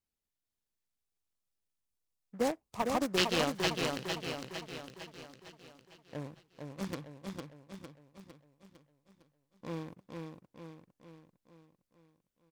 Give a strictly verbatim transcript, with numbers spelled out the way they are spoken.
네? 바로 바로 네 개요. 네 개요. 네 개요. 네 개요. 응, 응, 응, 응, 응, 응, 응, 응, 응, 응, 응.